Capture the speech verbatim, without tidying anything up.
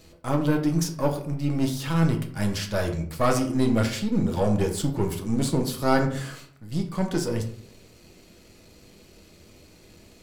allerdings auch in die Mechanik einsteigen, quasi in den Maschinenraum der Zukunft und müssen uns fragen, wie kommt es eigentlich